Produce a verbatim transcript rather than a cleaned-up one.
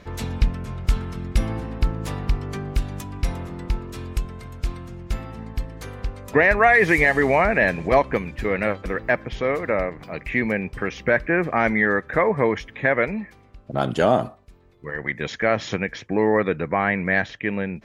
Grand Rising, everyone, and welcome to another episode of A Human Perspective. I'm your co-host, Kevin. And I'm John. Where we discuss and explore the divine masculine